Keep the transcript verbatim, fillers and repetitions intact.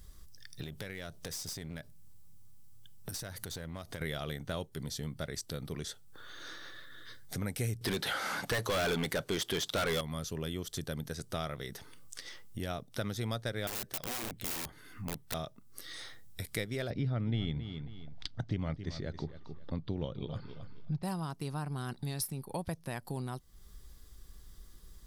Eli periaatteessa sinne sähköiseen materiaaliin tai oppimisympäristöön tulisi tämmöinen kehittynyt tekoäly, mikä pystyisi tarjoamaan sulle just sitä, mitä sä tarvit. Ja tämmöisiä materiaaleita onkin, mutta ehkä ei vielä ihan niin, niin timanttisia kuin on tuloillaan. No, tämä vaatii varmaan myös niin kuin opettajakunnalta